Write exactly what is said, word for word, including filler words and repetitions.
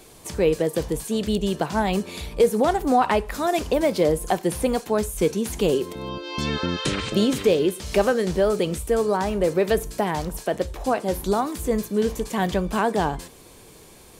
Skyscrapers of the C B D behind is one of more iconic images of the Singapore cityscape. These days, government buildings still line the river's banks, but the port has long since moved to Tanjong Pagar.